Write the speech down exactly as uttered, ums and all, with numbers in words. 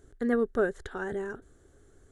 and they were both tired out.